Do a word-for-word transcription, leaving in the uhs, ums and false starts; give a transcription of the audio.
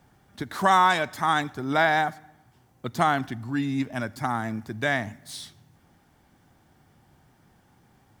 to cry, a time to laugh, a time to grieve, and a time to dance.